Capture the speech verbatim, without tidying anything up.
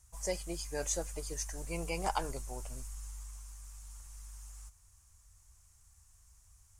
Hauptsächlich wirtschaftliche Studiengänge angeboten.